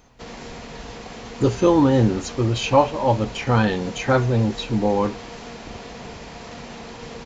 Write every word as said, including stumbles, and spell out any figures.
The film ends with a shot of a train travelling toward